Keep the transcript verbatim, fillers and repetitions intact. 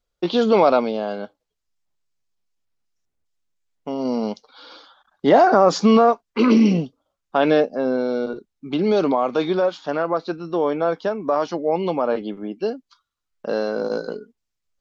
sekiz numara mı yani? Hmm. Yani aslında hani e, bilmiyorum, Arda Güler Fenerbahçe'de de oynarken daha çok on numara gibiydi. E,